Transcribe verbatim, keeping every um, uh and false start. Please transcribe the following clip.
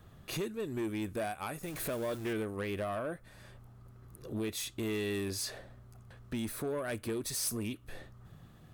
Kidman movie that I think fell under the radar, which is Before I Go to Sleep.